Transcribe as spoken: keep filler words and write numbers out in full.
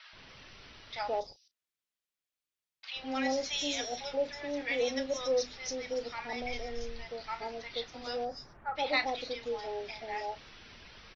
Chat. If you want to see a flip through any of the books, please leave a comment in the comment section below. I'll be happy to do one.